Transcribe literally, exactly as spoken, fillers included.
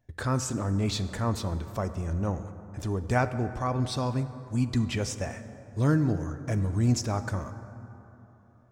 The constant our nation counts on to fight the unknown. And through adaptable problem solving, we do just that. Learn more at marines dot com.